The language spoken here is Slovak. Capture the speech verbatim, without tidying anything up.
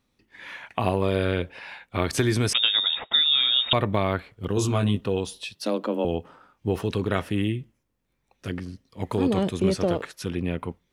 Ale chceli sme sa v farbách, rozmanitosť celkovo vo fotografii, tak okolo ano, tohto sme sa to... tak chceli nejako